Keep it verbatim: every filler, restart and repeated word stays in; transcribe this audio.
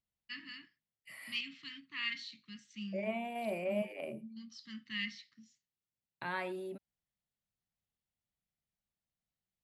Aham. Meio fantástico, assim, tipo, É, é. mundos fantásticos. Aí